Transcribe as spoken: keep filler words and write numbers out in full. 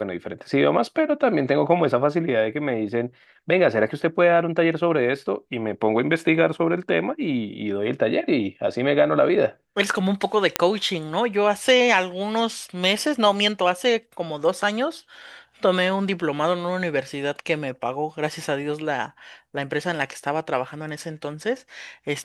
bueno, diferentes idiomas, pero también tengo como esa facilidad de que me dicen, venga, ¿será que usted puede dar un taller sobre esto? Y me pongo a investigar sobre el tema y, y doy el taller y así me gano la vida. Es como un poco de coaching, ¿no? Yo hace algunos meses, no miento, hace como dos años, tomé un diplomado en una universidad que me pagó, gracias a Dios, la, la empresa en la que estaba trabajando en ese entonces.